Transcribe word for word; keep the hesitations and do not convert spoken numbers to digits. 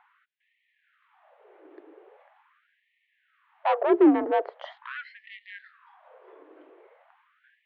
Погода на двадцать шестое февраля.